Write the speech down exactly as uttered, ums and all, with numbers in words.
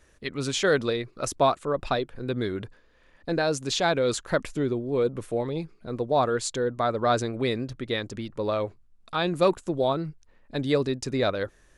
It was assuredly a spot for a pipe and a mood, and as the shadows crept through the wood before me, and the water stirred by the rising wind began to beat below, I invoked the one and yielded to the other.